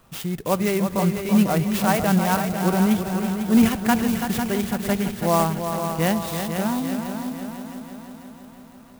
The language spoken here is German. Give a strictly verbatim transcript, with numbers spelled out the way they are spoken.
geschieht, ob ihr eben vom Training euch gescheit ernährt oder nicht. Und ich hatte gerade das Gespräch tatsächlich vor gestern,